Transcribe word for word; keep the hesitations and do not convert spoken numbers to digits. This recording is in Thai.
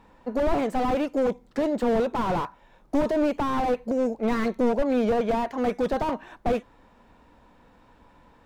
กูต้องเห็นสไลด์ที่กูขึ้นโชว์หรือเปล่าล่ะกูจะมีตาอะไรกูงานกูก็มีเยอะแยะทำไมกูจะต้องไป